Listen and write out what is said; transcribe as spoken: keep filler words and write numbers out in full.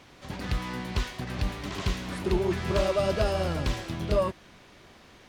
Струть провода до